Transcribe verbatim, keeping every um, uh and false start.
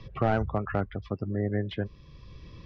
prime contractor for the main engine.